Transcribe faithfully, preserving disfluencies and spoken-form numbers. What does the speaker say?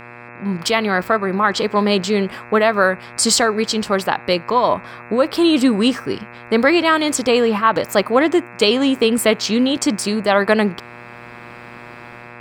January, February, March, April, May, June, whatever, to start reaching towards that big goal. What can you do weekly? Then break it down into daily habits. Like, what are the daily things that you need to do that are going to